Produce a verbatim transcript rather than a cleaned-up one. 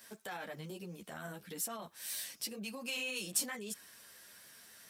다라는 얘기입니다. 그래서 지금 미국이 지난